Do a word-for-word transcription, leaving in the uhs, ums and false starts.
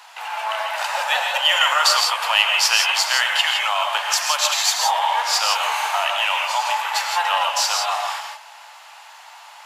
The Universal complaint, he said it was very cute and all, but it's much too small, so, uh, you know, only for two adults, so...